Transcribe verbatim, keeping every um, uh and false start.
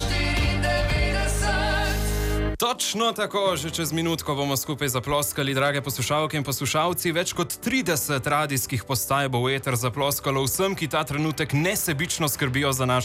Točno tako, že čez minutko bomo skupaj zaploskali, drage poslušalke in poslušalci. Več kot trideset radijskih postaj bo v eter zaploskalo vsem, ki ta trenutek nesebično skrbijo za naš